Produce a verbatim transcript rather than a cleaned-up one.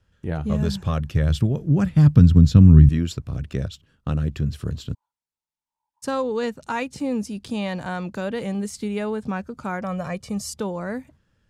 yeah. Yeah. of this podcast. What, what happens when someone reviews the podcast on iTunes, for instance? So with iTunes, you can um, go to In the Studio with Michael Card on the iTunes store,